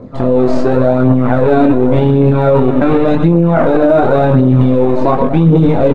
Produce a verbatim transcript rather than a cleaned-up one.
والسلام على نبينا محمد وعلى آله وصحبه